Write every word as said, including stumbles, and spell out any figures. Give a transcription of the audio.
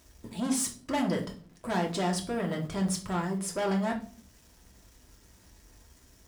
"He's splendid!" cried Jasper in intense pride, swelling up.